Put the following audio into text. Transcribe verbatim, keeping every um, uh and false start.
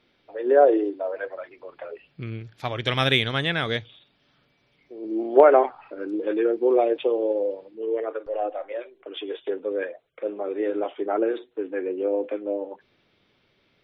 familia y la veré por aquí, por Cádiz. Mm, ¿favorito el Madrid, no, mañana o qué? Bueno, el, el Liverpool ha hecho muy buena temporada también, pero sí que es cierto que, que el Madrid en las finales, desde que yo tengo